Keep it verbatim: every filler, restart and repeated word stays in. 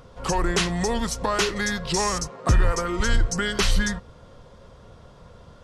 Caught in the movie, Spike Lee joint. I got a lit bitch, she